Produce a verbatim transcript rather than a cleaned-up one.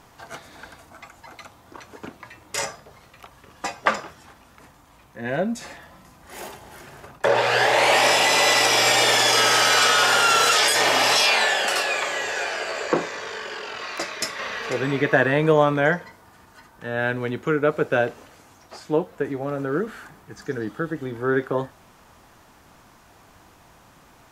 And so then you get that angle on there, and when you put it up at that slope that you want on the roof, it's going to be perfectly vertical.